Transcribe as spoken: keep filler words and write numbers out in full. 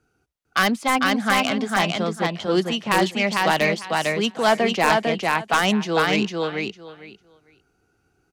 I'm snagging I'm high-end essentials like cozy cashmere sweaters, sweaters, sleek leather jackets, fine jewelry, jewelry.